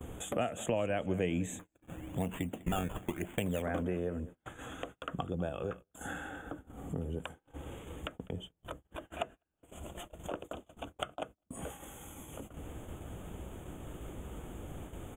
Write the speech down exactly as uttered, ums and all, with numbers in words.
that slide out with ease once you know to put your finger around here and mug about with it. Where is it? Yes.